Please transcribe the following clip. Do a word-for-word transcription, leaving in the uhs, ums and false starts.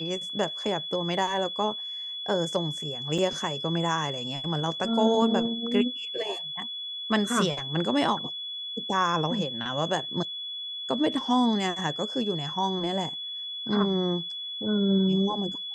ส แบบขยับตัวไม่ได้ แล้วก็ เอ่อ ส่งเสียงเรียกใครก็ไม่ได้ อะไรอย่างเงี้ย เหมือนเราตะอ๋โกนแบบ กรี๊อ ด อะไรอย่างเงี้ย มัน ค่เสีะ ยงมันก็ไม่ออก คือตาเราค่เะ ห็นนะว่าแบบ เหมือน ก็เป็นห้องเนี่ยค่ะ ก็คืออยู่ในห้องเนี่ยแหละ อืค่ะ ม อืในห้องมัน ม ก็